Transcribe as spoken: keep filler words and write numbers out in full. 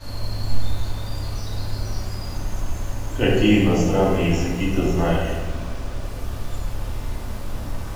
Какие иностранные языки ты знаешь?